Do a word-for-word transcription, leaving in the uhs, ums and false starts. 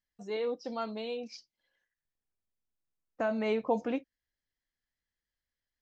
fazer ultimamente. Tá meio complicado.